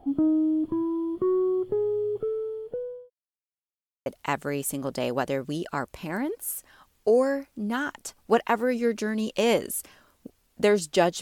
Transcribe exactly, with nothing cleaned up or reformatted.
Every single day, whether we are parents or not, whatever your journey is, there's judgment.